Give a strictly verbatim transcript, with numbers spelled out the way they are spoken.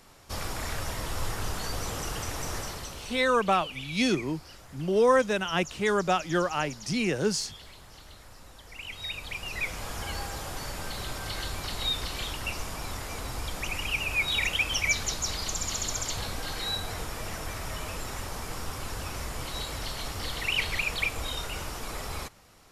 care about you more than I care about your ideas.